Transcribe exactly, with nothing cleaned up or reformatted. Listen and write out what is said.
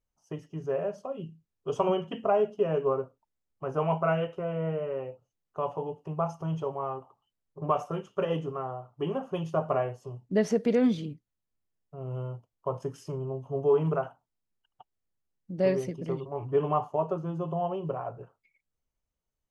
Se vocês quiserem, é só ir. Eu só não lembro que praia que é agora. Mas é uma praia que é. Que ela falou que tem bastante, é uma. Com bastante prédio na, bem na frente da praia, assim. Deve ser Pirangi. Hum, pode ser que sim, não, não vou lembrar. Deve ser Pirangi. Vendo uma foto, às vezes eu dou uma lembrada.